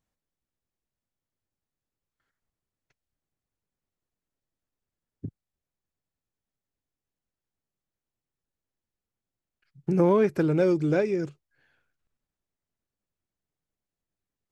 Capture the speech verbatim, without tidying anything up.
No, esta es la nave Outlier.